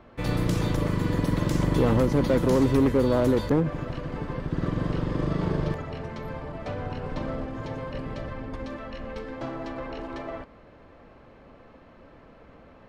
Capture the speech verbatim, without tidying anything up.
यहाँ से petrol fill करवा लेते हैं।